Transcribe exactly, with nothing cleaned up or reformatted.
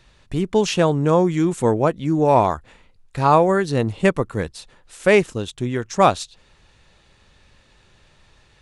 People shall know you for what you are, cowards and hypocrites, faithless to your trust.